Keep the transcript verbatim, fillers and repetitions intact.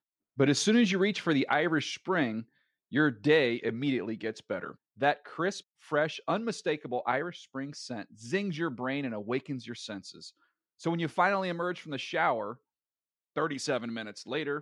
But as soon as you reach for the Irish Spring, your day immediately gets better. That crisp, fresh, unmistakable Irish Spring scent zings your brain and awakens your senses. So when you finally emerge from the shower, thirty-seven minutes later,